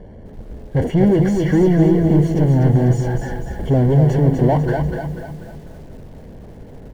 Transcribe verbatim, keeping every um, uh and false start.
A few extremely eastern rivers flow into a block